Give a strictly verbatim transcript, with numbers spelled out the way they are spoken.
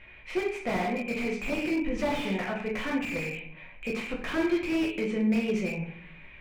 Since then, it has taken possession of the country. Its fecundity is amazing.